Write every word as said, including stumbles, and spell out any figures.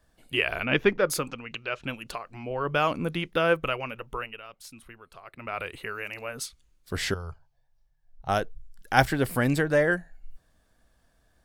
Yeah, and I think that's something we could definitely talk more about in the deep dive, but I wanted to bring it up since we were talking about it here anyways. For sure. Uh, after the friends are there,